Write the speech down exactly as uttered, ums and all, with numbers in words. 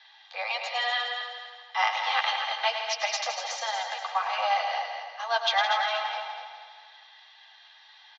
experience him. Uh, yeah, and, and making space to listen and be quiet. I love journaling.